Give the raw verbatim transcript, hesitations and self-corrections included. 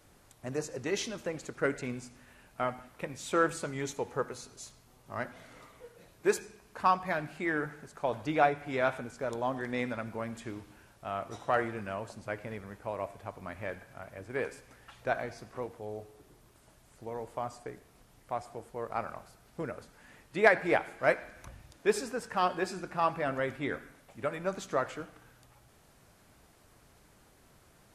And this addition of things to proteins uh, can serve some useful purposes. All right? This compound here is called D I P F, and it's got a longer name than I'm going to uh, require you to know, since I can't even recall it off the top of my head uh, as it is. Diisopropyl fluorophosphate, phosphofluor, I don't know. Who knows? D I P F, right? This is, this, com this is the compound right here. You don't need to know the structure.